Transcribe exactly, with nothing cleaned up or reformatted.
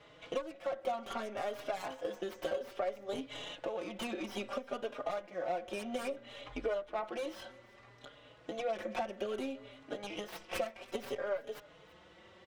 It doesn't cut down time as fast as this does, surprisingly, but what you do is you click on, the, on your uh, game name, you go to properties, then you go to compatibility, then you just check this, or this